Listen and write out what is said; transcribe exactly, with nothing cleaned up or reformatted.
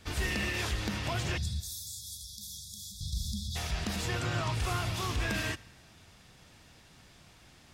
Je veux enfin prouver.